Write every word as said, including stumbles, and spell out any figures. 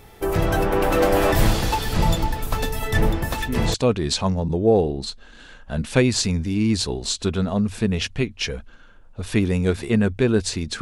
Few studies hung on the walls, and facing the easel stood an unfinished picture, a feeling of inability to